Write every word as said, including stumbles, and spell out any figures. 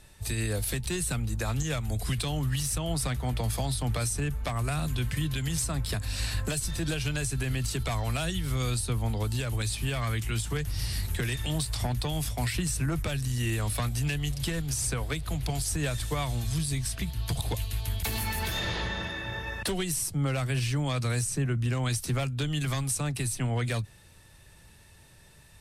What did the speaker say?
été fêté samedi dernier à Montcoutan. huit cent cinquante enfants sont passés par là depuis deux mille cinq. La Cité de la Jeunesse et des Métiers part en live ce vendredi à Bressuire avec le souhait que les onze trente ans franchissent le palier. Enfin, Dynamite Games récompensé à Thouars, on vous explique pourquoi. Tourisme, la région a dressé le bilan estival deux mille vingt-cinq et si on regarde